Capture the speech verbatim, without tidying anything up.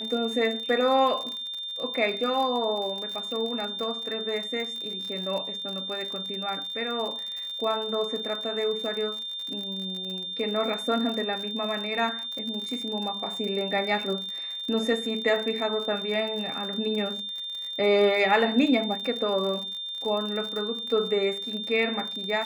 Entonces, pero, ok, yo me pasó unas dos, tres veces y dije, no, esto no puede continuar. Pero cuando se trata de usuarios mm, que no razonan de la misma manera, es muchísimo más fácil engañarlos. No sé si te has fijado también a los niños, eh, a las niñas más que todo, con los productos de skincare, maquillaje.